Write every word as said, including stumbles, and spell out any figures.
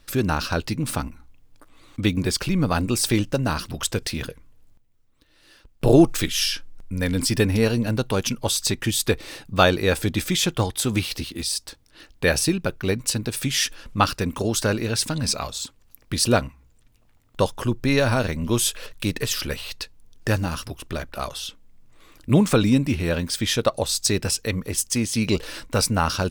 für nachhaltigen Fang. Wegen des Klimawandels fehlt der Nachwuchs der Tiere. Brotfisch nennen sie den Hering an der deutschen Ostseeküste, weil er für die Fischer dort so wichtig ist. Der silberglänzende Fisch macht den Großteil ihres Fanges aus. Bislang. Doch Clupea harengus geht es schlecht. Der Nachwuchs bleibt aus. Nun verlieren die Heringsfischer der Ostsee das M S C-Siegel, das nachhaltig